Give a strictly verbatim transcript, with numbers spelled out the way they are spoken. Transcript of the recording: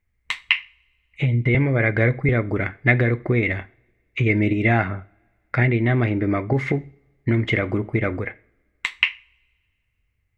Ente y'amabara garikwiragura n'agarikwera eyemereire aha kandi eine amahembe magufu n'omukira gurikwiragura.